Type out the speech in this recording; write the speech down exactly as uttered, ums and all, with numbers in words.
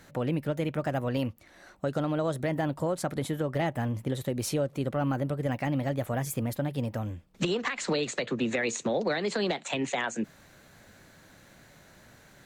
Πολύ μικρότερη προκαταβολή. Ο οικονομολόγος Brendan Coates από το Ινστιτούτο Grattan δήλωσε στο έι μπι σι ότι το πρόγραμμα δεν πρόκειται να κάνει μεγάλη διαφορά στις τιμές των ακινήτων. The impacts we expect will be very small. We're only talking about ten thousand.